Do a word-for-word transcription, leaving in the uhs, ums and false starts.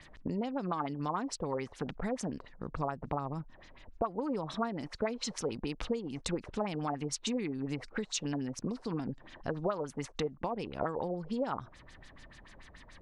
"Never mind my stories for the present," replied the barber, "but will your Highness graciously be pleased to explain why this Jew, this Christian, and this Mussulman, as well as this dead body, are all here?"